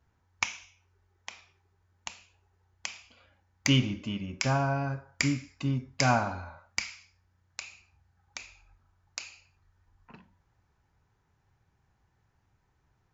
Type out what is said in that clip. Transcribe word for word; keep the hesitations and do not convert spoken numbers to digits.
滴滴滴答，滴滴答。